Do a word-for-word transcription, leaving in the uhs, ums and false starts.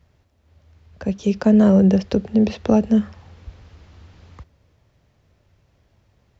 какие каналы доступны бесплатно